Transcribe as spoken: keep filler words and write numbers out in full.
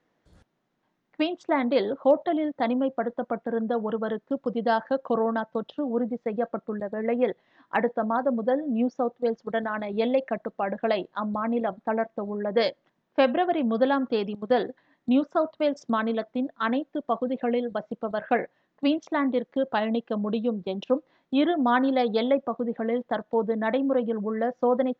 குயின்ஸ்லாந்தில் ஹோட்டலில் தனிமைப்படுத்தப்பட்டிருந்த ஒருவருக்கு புதிதாக கொரோனா தொற்று உறுதி செய்யப்பட்டுள்ள வேளையில் அடுத்த மாதம் முதல் நியூ சவுத் வேல்ஸ் உடனான எல்லை கட்டுப்பாடுகளை அம்மாநிலம் தளர்த்த உள்ளது. பிப்ரவரி முதலாம் தேதி முதல் நியூ சவுத் வேல்ஸ் மாநிலத்தின் அனைத்து பகுதிகளில் வசிப்பவர்கள் குயின்ஸ்லாந்திற்கு பயணிக்க முடியும் என்றும், இரு மாநில எல்லை பகுதிகளில் தற்போது நடைமுறையில் உள்ள சோதனை